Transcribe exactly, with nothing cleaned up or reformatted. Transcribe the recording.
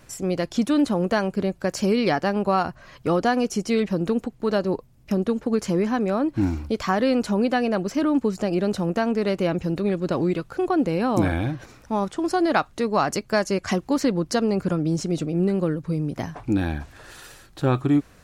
있습니다. 기존 정당, 그러니까 제일 야당과 여당의 지지율 변동폭보다도 변동폭을 제외하면 음. 이 다른 정의당이나 뭐 새로운 보수당 이런 정당들에 대한 변동률보다 오히려 큰 건데요. 네. 어, 총선을 앞두고 아직까지 갈 곳을 못 잡는 그런 민심이 좀 있는 걸로 보입니다. 네. 자, 그리고